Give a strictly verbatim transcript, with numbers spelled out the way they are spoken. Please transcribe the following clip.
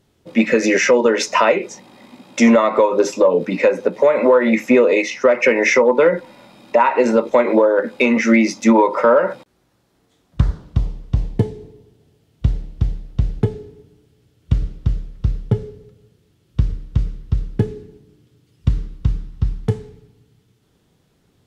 because your shoulder is tight, do not go this low, because the point where you feel a stretch on your shoulder, that is the point where injuries do occur.